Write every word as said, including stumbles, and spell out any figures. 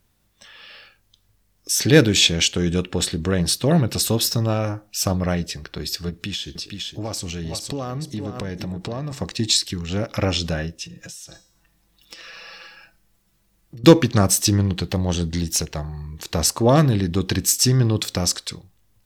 Следующее, что идет после brainstorm, это, собственно, сам writing. То есть вы пишете, пишете. У вас уже есть план, есть и план, вы по этому и плану фактически уже рождаете эссе. До пятнадцати минут это может длиться там в task один или до тридцати минут в task два.